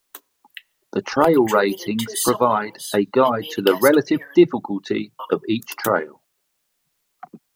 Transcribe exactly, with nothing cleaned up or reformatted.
The trail ratings provide a guide to the relative difficulty of each trail.